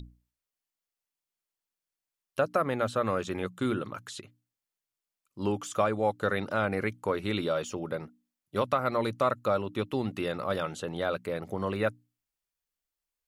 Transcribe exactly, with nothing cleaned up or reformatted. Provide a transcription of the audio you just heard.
Tätä minä sanoisin jo kylmäksi. Luke Skywalkerin ääni rikkoi hiljaisuuden, jota hän oli tarkkaillut jo tuntien ajan sen jälkeen, kun oli jät...